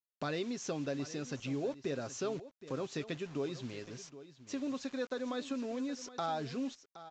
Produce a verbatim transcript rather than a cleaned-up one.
Para a emissão da licença de operação, foram cerca de dois meses. Segundo o secretário Márcio Nunes, a junção